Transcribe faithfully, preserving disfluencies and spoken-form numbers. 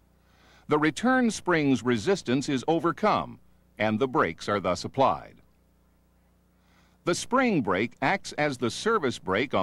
The return spring's resistance is overcome, and the brakes are thus applied. The spring brake acts as the service brake on